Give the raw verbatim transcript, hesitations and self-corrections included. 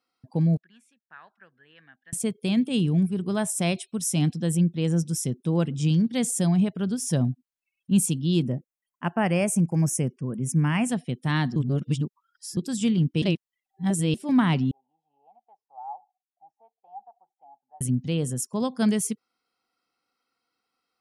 como o principal problema para setenta e um vírgula sete por cento das empresas do setor de impressão e reprodução. Em seguida, aparecem como setores mais afetados os produtos de limpeza, azeite e fumaria das empresas, colocando esse